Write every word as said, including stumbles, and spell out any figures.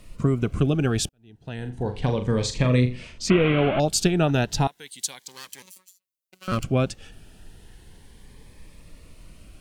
approved the preliminary spending plan for Calaveras County. C A O Altstein, on that topic, you talked a lot during the first about what